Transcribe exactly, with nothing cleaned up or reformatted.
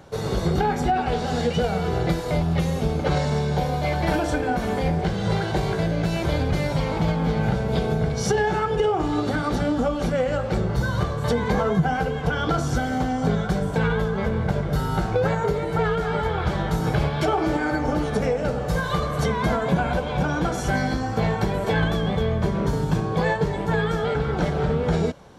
Next guy is on the guitar. Listen now. Said I'm going down to Roseville, take my ride up by my son. Come down to Roseville, take my ride up by my son.